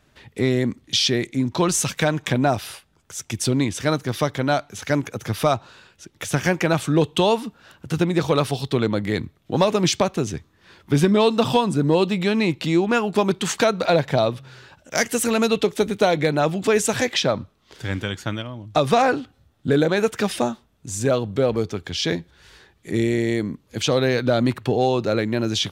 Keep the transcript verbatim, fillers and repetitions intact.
שעם כל שחקן כנף, קיצוני, שחקן התקפה, שחקן התקפה, שחקן כנף לא טוב, אתה תמיד יכול להפוך אותו למגן. הוא אמר את המשפט הזה. וזה מאוד נכון, זה מאוד הגיוני, כי הוא אומר, הוא כבר מתופקד על הקו, רק צריך ללמד אותו קצת את ההגנה, והוא כבר ישחק שם. טרנט אלכסנדר ארנולד. אבל, ללמד התקפה, זה הרבה הרבה יותר קשה. אפשר להעמיק פה עוד על העניין הזה